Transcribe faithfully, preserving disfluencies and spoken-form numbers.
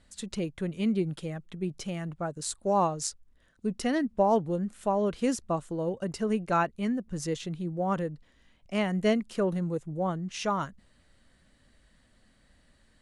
to take to an Indian camp to be tanned by the squaws. Lieutenant Baldwin followed his buffalo until he got in the position he wanted, and then killed him with one shot.